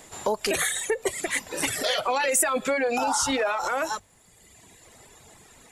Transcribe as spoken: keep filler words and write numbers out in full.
Ok. On va laisser un peu le nouchi là, hein.